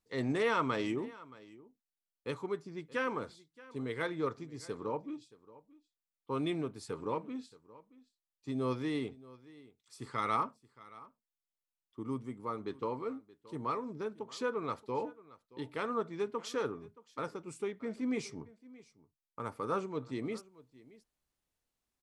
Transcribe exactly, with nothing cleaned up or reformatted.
εννέα Μαΐου έχουμε τη δικιά μας τη μεγάλη γιορτή της Ευρώπης, τον ύμνο της Ευρώπης, την οδή στη χαρά του Λούντβιγκ βαν Μπετόβεν, και μάλλον δεν το ξέρουν αυτό ή κάνουν ότι δεν το ξέρουν. Άρα θα τους το υπενθυμίσουμε. Αλλά φαντάζομαι ότι εμείς